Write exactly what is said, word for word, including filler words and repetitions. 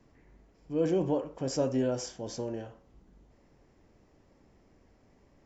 Virgil bought Quesadillas for Sonia